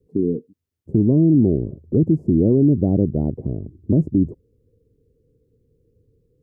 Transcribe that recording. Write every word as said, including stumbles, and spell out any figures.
to it. To learn more, go to Sierra Nevada dot com. Must be